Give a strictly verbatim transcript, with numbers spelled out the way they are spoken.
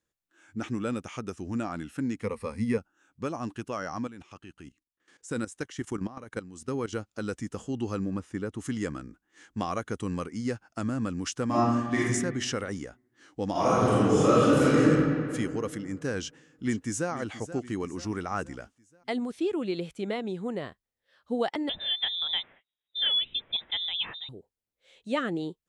نحن لا نتحدث هنا عن الفن كرفاهية، بل عن قطاع عمل حقيقي. سنستكشف المعركة المزدوجة التي تخوضها الممثلات في اليمن، معركة مرئية أمام المجتمع لاكتساب الشرعية، ومعركة أخرى في غرف الإنتاج لانتزاع الحقوق والأجور العادلة. المثير للاهتمام هنا هو أن يعني